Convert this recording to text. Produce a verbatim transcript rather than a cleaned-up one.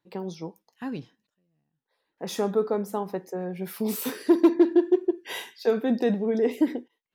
quinze jours. Ah oui. Je suis un peu comme ça en fait, heu, je fonce. Je suis un peu une tête brûlée.